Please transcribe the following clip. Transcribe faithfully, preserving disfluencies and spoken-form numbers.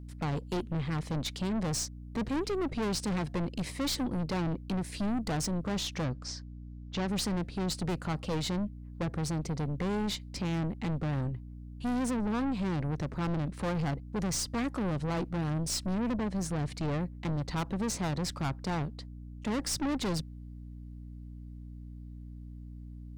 by eight and a half inch canvas, the painting appears to have been efficiently done in a few dozen brushstrokes. Jefferson appears to be Caucasian, represented in beige, tan, and brown. He has a long head with a prominent forehead, with a speckle of light brown smeared above his left ear, and the top of his head is cropped out. Dark smudges